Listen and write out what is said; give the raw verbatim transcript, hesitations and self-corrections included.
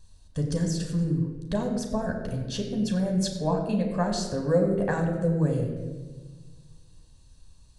The dust flew, dogs barked, and chickens ran squawking across the road out of the way.